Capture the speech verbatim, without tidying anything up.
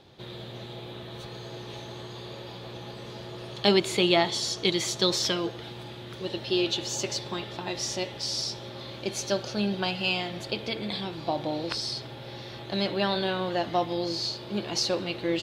I would say yes, it is still soap with a pH of six point five six. It still cleaned my hands. It didn't have bubbles. I mean, we all know that bubbles, you know, as soap makers,